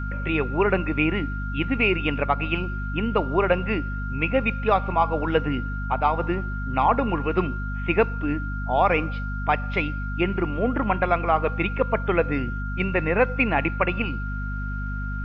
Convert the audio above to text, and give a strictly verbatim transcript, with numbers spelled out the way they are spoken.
பற்றிய ஊரடங்கு வேறு, இது வேறு என்ற வகையில் இந்த ஊரடங்கு மிக வித்தியாசமாக உள்ளது. அதாவது நாடு முழுவதும் சிகப்பு, ஆரஞ்சு, பச்சை என்று மூன்று மண்டலங்களாக பிரிக்கப்பட்டுள்ளது. இந்த நிறத்தின் அடிப்படையில்